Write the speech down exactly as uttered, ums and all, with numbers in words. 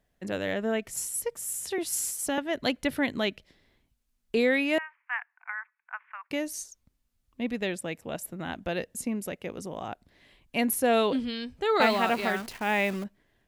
are there? They're like six or seven, like different like areas that are of focus. Maybe there's like less than that, but it seems like it was a lot. And so mm-hmm. there were I a lot, had a yeah. hard time